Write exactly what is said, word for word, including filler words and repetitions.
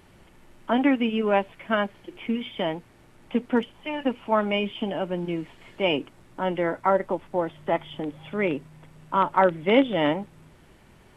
under the U S Constitution to pursue the formation of a new state under Article four, Section three. Uh, our vision